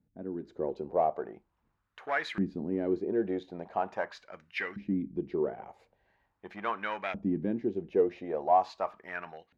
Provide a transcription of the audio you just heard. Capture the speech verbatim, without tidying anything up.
at a Ritz-Carlton property. Twice recently, I was introduced in the context of Joshi the giraffe. If you don't know about the adventures of Joshi, a lost stuffed animal